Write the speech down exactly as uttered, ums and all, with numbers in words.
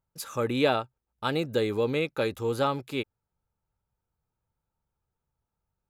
हडिया आनी दैवमे कैथोझाम के.